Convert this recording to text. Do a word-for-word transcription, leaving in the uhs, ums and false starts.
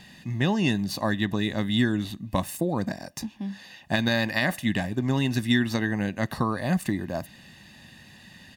millions, arguably, of years before that. Mm-hmm. And then after you die, the millions of years that are going to occur after your death.